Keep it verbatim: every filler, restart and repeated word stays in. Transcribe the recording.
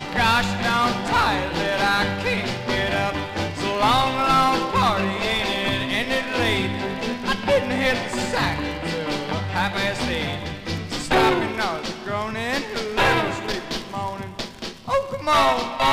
Gosh, now I'm tired that I can't get up. So long, long party and it ended late. I didn't hit the sack until half past eight. Stopping out the groaning, let me sleep this morning. Oh, come on.